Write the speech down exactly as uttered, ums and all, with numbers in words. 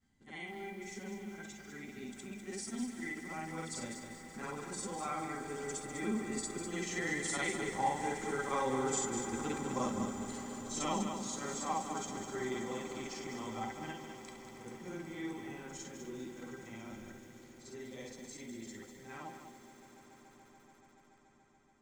And be sure to create a tweet business for your defined website. Now, what this will allow your visitors to do is quickly share your site with all their Twitter followers with the click of the button. So, start off first with create a blank H T M L document with a code view, and I'm just going to delete everything out of there so that you guys can see the easier. Now,